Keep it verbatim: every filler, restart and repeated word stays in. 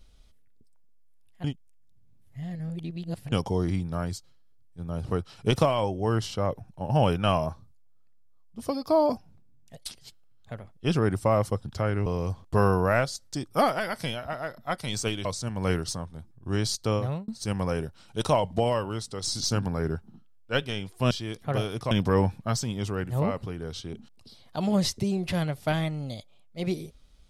I don't know. Really be good. You know, Corey, he nice. He's a nice person. They call Word Shop. Oh, wait, nah. What the fuck it called? Hold on. It's rated five fucking title. Uh, Barastic. Oh, I, I can't. I, I I can't say this. Called Simulator or something. Rista no? Simulator. They call Bar Rista Simulator. That game fun shit. Hold but on. It called me, bro. I seen It's rated no? five play that shit. I'm on Steam trying to find it. Maybe